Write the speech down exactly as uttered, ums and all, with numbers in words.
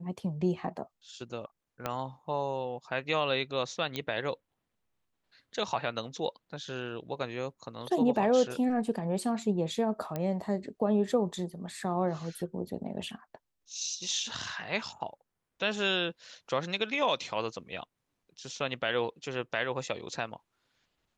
还挺厉害的。是的，然后还要了一个蒜泥白肉，这个好像能做，但是我感觉可能做不蒜泥白好吃。肉听上去感觉像是也是要考验它关于肉质怎么烧，然后最后就那个啥的。其实还好，但是主要是那个料调的怎么样？就蒜泥白肉，就是白肉和小油菜嘛，